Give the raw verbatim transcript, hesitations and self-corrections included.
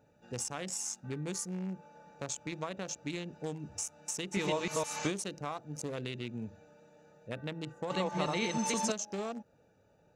Das heißt, wir müssen das Spiel weiterspielen, um Sephiroths böse Taten zu erledigen. Er hat nämlich vor, den Planeten zu zerstören